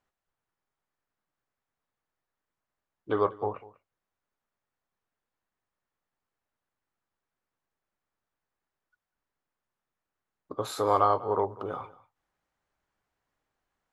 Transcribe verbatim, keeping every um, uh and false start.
ليفربول. نص ملعب أوروبي.